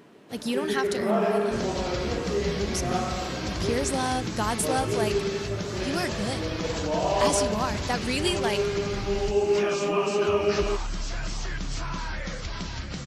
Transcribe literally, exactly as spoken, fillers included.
Like, you don't have to earn money. So, peers love, God's love, like, you are good as you are. That really, like...